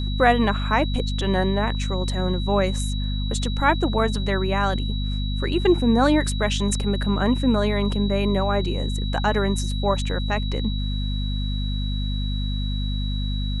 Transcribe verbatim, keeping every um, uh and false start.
read in a high-pitched and unnatural tone of voice, which deprived the words of their reality, for even familiar expressions can become unfamiliar and convey no ideas if the utterance is forced or affected.